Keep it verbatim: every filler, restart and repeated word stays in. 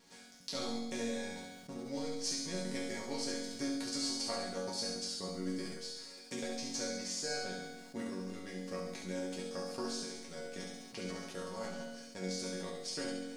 Um, and one significant thing I will say, because this will tie into Los Angeles movie theaters. In nineteen seventy-seven, we were moving from Connecticut, our first state, Connecticut, to North Carolina, and instead of going straight,